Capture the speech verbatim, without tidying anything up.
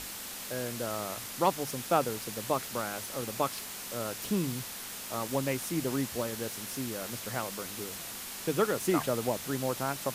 and uh, ruffle some feathers of the Bucs brass, or the Bucs uh, team, uh, when they see the replay of this and see uh, Mister Halliburton do it. Because they're going to see each other, what, three more times?